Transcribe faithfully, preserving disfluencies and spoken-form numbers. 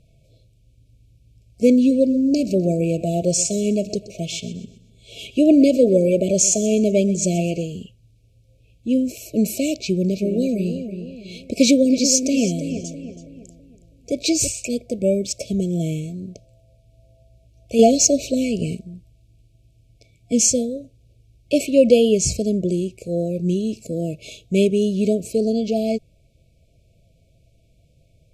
then you would never worry about a sign of depression. You would never worry about a sign of anxiety. You, in fact, you would never worry because you understand that just like the birds come and land, they also fly again. And so, if your day is feeling bleak or meek, or maybe you don't feel energized,